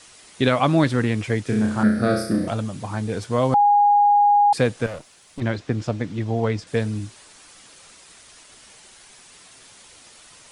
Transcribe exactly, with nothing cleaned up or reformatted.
you know, I'm always really intrigued in the kind of personal element behind it as well. You said that, you know, it's been something you've always been